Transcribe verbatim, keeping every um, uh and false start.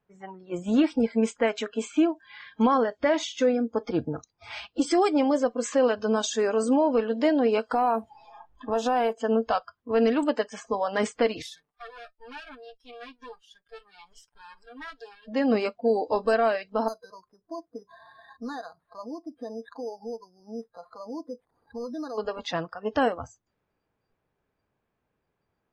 землі, з їхніх містечок і сіл мали те, що їм потрібно. І сьогодні ми запросили до нашої розмови людину, яка вважається, ну так, ви не любите це слово, найстарішим. Але мером, який найдовше керує міською громадою, людину, яку обирають багато років поспіль, мера Славутича, міського голову міста Славутич Володимира Удовиченка. Вітаю вас.